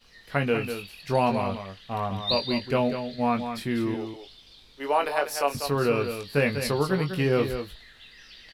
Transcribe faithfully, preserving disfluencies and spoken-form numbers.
kind of drama, um, but we don't want to. We want to have some sort of thing, so we're going to give